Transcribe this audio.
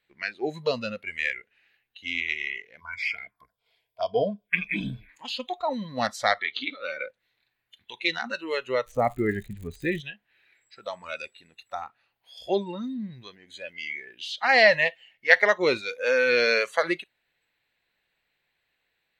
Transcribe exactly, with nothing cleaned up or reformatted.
Mas ouve Bandana primeiro, que é mais chapa, tá bom? Nossa, deixa eu tocar um WhatsApp aqui, galera. Não toquei nada de, de WhatsApp hoje aqui de vocês, né? Deixa eu dar uma olhada aqui no que tá rolando, amigos e amigas. Ah, é, né? E aquela coisa, uh, falei que